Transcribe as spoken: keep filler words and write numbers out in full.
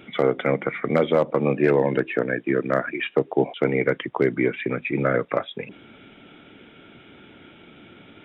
sada trenutačno na zapadnom dijelu, onda će onaj dio na istoku sanirati koji je bio sinoć i najopasniji.